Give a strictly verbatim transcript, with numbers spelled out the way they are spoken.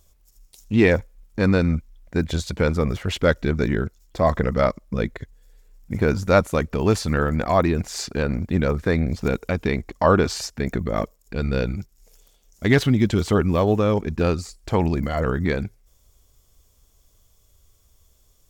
Yeah. And then it just depends on the perspective that you're talking about, like, because that's like the listener and the audience and, you know, things that I think artists think about. And then I guess when you get to a certain level, though, it does totally matter again.